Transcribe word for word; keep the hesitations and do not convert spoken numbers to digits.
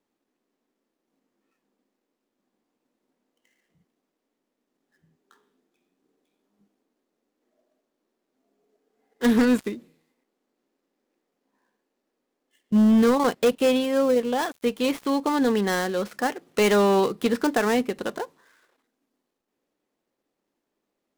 Sí. No, he querido verla. Sé que estuvo como nominada al Oscar, pero ¿quieres contarme de qué trata?